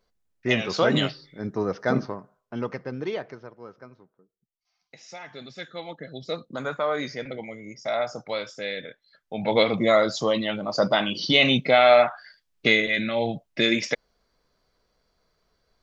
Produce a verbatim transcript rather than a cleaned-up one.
Sí, en, en tus sueños, sueño. En tu descanso, en lo que tendría que ser tu descanso, pues. Exacto, entonces como que justamente estaba diciendo como que quizás eso puede ser un poco de rutina del sueño, que no sea tan higiénica, que no te diste